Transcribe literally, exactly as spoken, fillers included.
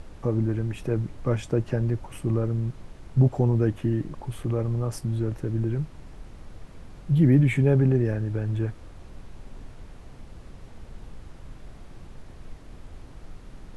yapabilirim? İşte başta kendi kusurlarım, bu konudaki kusurlarımı nasıl düzeltebilirim gibi düşünebilir yani bence.